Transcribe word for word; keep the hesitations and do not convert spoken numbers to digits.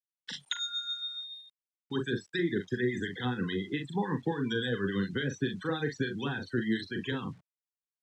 With the state of today's economy, it's more important than ever to invest in products that last for years to come.